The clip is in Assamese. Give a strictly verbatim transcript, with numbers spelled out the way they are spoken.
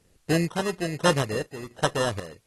পুংখানুপুংখভাৱে পৰীক্ষা কৰা হয়।